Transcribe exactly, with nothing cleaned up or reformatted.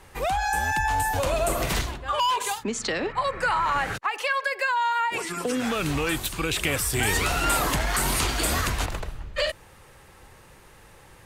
Oh, Mister? Oh, God! I killed a guy! Uma noite para esquecer.